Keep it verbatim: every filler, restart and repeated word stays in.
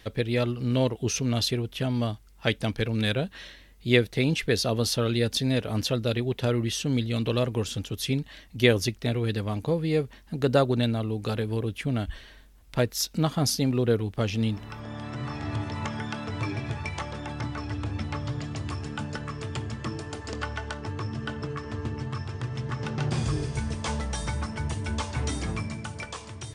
Ապերյալ նոր ուսումնասիրությամբ հայտնաբերումները եւ թե ինչպես ավստրալիացիներ անցյալ տարի ութ հարյուր հիսուն միլիոն դոլար գործընծուցին գեղձիկներու հետևանքով եւ գդակ ունենալու կարեւորությունը, բայց նախանցնիմ լուրերու բաժնին։